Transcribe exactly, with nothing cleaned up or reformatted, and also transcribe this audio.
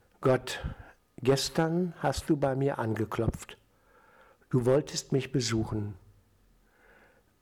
Gott, gestern hast du bei mir angeklopft. Du wolltest mich besuchen.